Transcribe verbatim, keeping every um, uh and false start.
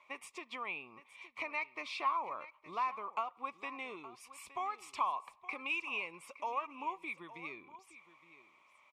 It's to dream. Connect the shower. Lather up with the news, sports talk, comedians, or movie reviews.